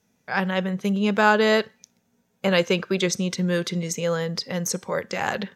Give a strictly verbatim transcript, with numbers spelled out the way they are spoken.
and I've been thinking about it, and I think we just need to move to New Zealand and support Dad